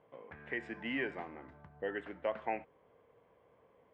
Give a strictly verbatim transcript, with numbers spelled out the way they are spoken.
quesadillas on them, burgers with duck confit.